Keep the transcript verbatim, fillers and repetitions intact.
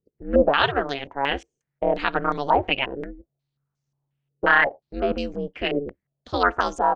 move out of Elantris and have a normal life again. But maybe we could pull ourselves up